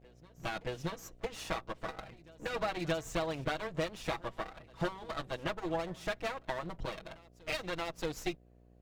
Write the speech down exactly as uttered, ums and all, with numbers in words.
That business is Shopify. Nobody does selling better than Shopify, home of the number one checkout on the planet. And the not-so-secret